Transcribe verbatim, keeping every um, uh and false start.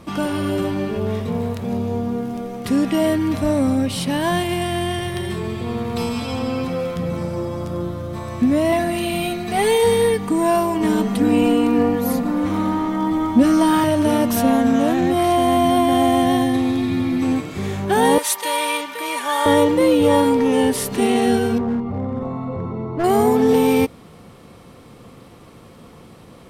To Denvershire, marrying their grown-up dreams, the lilacs and the men. I stayed behind the youngest still, lonely.